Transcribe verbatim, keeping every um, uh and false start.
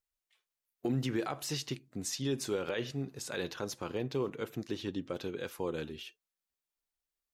Um die beabsichtigten Ziele zu erreichen, ist eine transparente und öffentliche Debatte erforderlich.